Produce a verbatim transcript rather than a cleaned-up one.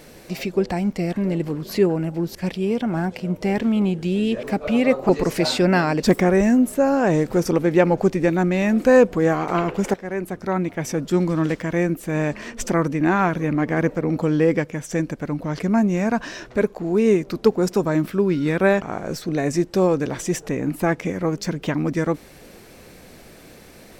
difficoltà interne nell'evoluzione, carriera, ma anche in termini di capire quello professionale. C'è carenza e questo lo viviamo quotidianamente, poi a, a questa carenza cronica si aggiungono le carenze straordinarie, magari per un collega che è assente per un qualche maniera, per cui tutto questo va a influire uh, sull'esito dell'assistenza che ero, cerchiamo di erogare.